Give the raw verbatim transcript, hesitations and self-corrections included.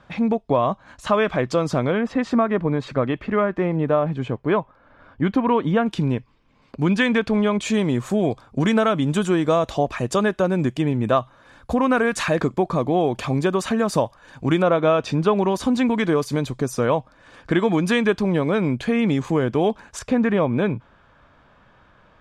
행복과 사회 발전상을 세심하게 보는 시각이 필요할 때입니다 해주셨고요. 유튜브로 이한킴님, 문재인 대통령 취임 이후 우리나라 민주주의가 더 발전했다는 느낌입니다. 코로나를 잘 극복하고 경제도 살려서 우리나라가 진정으로 선진국이 되었으면 좋겠어요. 그리고 문재인 대통령은 퇴임 이후에도 스캔들이 없는